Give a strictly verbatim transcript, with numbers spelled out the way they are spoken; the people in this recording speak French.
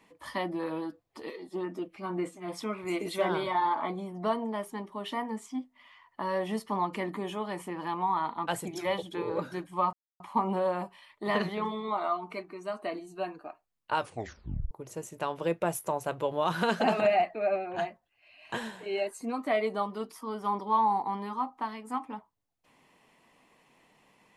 près de, de, de plein de destinations. Je vais, je vais aller à, à Lisbonne la semaine prochaine aussi, euh, juste pendant quelques jours, et c'est vraiment un, un ah, privilège de, de pouvoir prendre euh, l'avion euh, en quelques heures, t'es à Lisbonne, quoi. Ah, franchement, cool. Ça, c'est un vrai passe-temps, ça, pour moi. Ah ouais, ouais, ouais, ouais. Et euh, sinon, t'es allé dans d'autres endroits en, en Europe, par exemple?